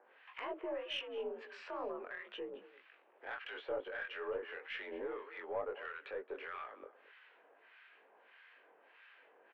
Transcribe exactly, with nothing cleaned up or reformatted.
Adjuration means solemn urging. After such adjuration, she knew he wanted her to take the job.